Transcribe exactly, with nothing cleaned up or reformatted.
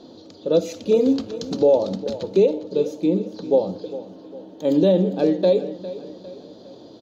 Ruskin bond. Okay, Ruskin bond. And then I'll type